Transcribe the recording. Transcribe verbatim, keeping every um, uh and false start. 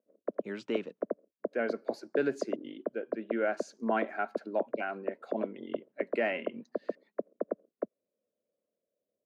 Here's David. There's a possibility that the U S might have to lock down the economy again.